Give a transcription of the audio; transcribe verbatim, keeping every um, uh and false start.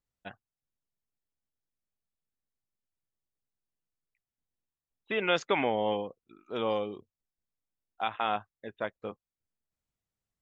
Ah, sí, no es como lo, ajá, exacto.